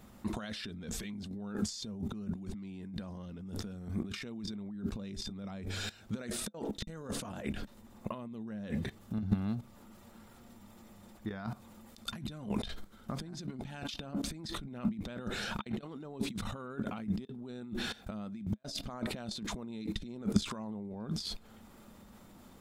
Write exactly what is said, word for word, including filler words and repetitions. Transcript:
impression that things weren't so good with me and Don, and that the, the show was in a weird place, and that I that I felt terrified on the reg. Mm-hmm. Yeah. I don't. Okay. Things have been patched up. Things could not be better. I don't know if you've heard, I did win uh, the best podcast of twenty eighteen at the Strong Awards.